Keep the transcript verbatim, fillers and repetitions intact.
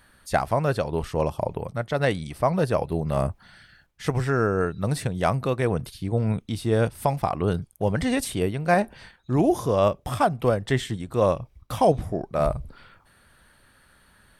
甲方的角度说了好多，那站在乙方的角度呢，是不是能请杨哥给我们提供一些方法论？我们这些企业应该如何判断这是一个靠谱的